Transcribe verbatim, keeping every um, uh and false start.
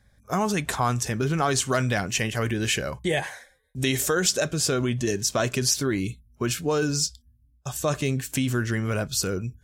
I don't want to say content, but there's been a nice rundown change how we do the show. Yeah. The first episode we did, Spy Kids three, which was a fucking fever dream of an episode.